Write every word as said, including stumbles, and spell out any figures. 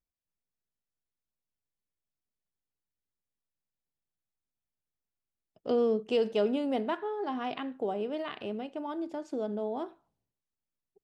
Ừ, kiểu kiểu như miền Bắc á, là hay ăn quấy với lại mấy cái món như cháo sườn đồ á.